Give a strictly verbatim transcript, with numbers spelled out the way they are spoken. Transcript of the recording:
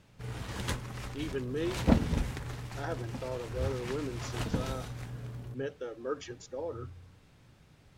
Even me, I haven't thought of other women since I met the merchant's daughter.